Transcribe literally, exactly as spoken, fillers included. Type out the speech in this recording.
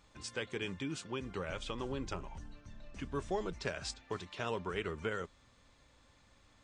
that could induce wind drafts on the wind tunnel. To perform a test or to calibrate or verify